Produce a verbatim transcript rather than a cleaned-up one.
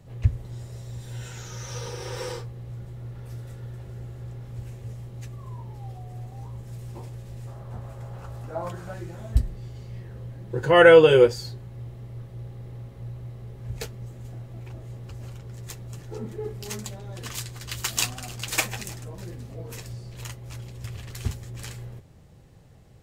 Ricardo Lewis.